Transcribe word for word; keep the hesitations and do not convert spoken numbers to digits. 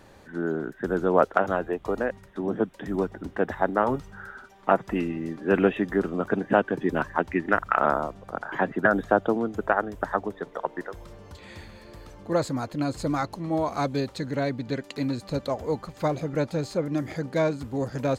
ስለዘዋ ጣና ዘይኮነ ውሕድ ህይወት እንተድሓናውን ኣብቲ ዘሎ ሽግር ንክንሳተፍ ኢና ሓጊዝና ሓሲና ንሳተሙን ብጣዕሚ ብሓጎስ ተቐቢሎም ኩራ ሰማዕትና ሰማዕኩሞ ኣብ ትግራይ ብድርቂ ንዝተጠቕዑ ክፋል ሕብረተሰብ ንምሕጋዝ ብውሕዳት